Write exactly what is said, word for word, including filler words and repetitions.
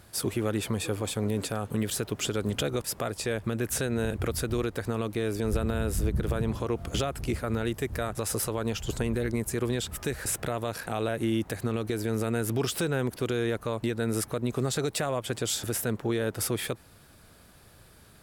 Wsłuchiwaliśmy się w osiągnięcia Uniwersytetu Przyrodniczego, wsparcie medycyny, procedury, technologie związane z wykrywaniem chorób rzadkich, analityka, zastosowanie sztucznej inteligencji również w tych sprawach, ale i technologie związane z bursztynem, który jako jeden ze składników naszego ciała przecież występuje. To są świat